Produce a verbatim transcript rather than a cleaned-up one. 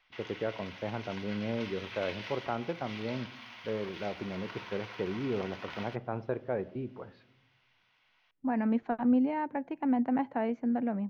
qué te aconsejan también ellos. O sea, es importante también eh, la opinión de tus seres queridos, las personas que están cerca de ti, pues. Bueno, mi familia prácticamente me está diciendo lo mismo.